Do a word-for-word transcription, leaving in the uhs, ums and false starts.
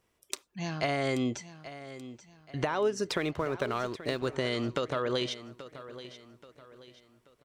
Yeah. And and that was a turning point within our within both our relation, both our relation, both our relation.